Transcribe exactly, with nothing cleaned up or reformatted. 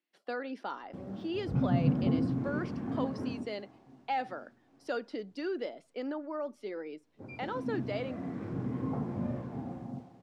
thirty-five. He has played in his first postseason ever. So to do this in the World Series and also dating